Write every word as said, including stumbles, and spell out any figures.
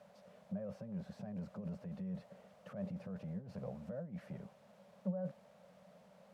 male singers who sound as good as they did twenty, thirty years ago. Very few. Well,